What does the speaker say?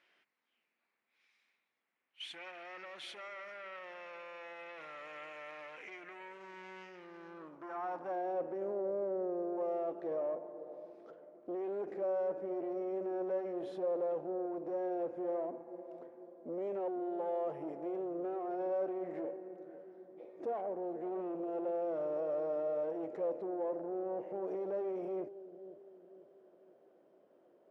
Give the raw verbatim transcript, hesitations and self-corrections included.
سأل سائل بعذاب واقع للكافرين ليس له دافع من الله ذي المعارج تعرج الملائكة والروح إليه